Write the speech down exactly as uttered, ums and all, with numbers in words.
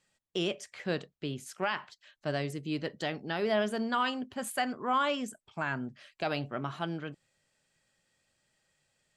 it could be scrapped. For those of you that don't know, there is a nine percent rise planned, going from one hundred